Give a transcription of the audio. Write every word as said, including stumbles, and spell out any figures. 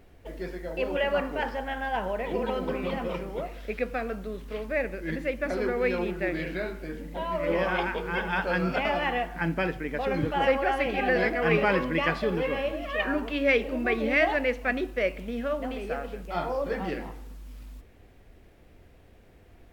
E volevano passare una Nadahora che volevano dormire a giù. E che parla due proverbi, le sei passato per voi in Italia. Han pas l'explicació. Sei passa que han pas l'explicació de tot. Lo que hei com bei hesa nes panipec ni ho ni sa. Ah, c'est bien.